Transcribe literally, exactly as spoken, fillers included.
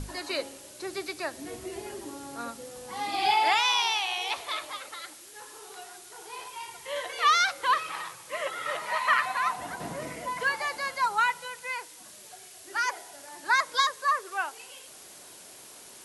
就去，就就就就，嗯，哎，就就就就，one two three，last last last last bro。